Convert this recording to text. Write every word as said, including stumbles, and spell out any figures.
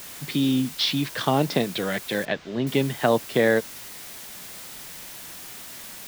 P Chief Content Director at Lincoln Healthcare.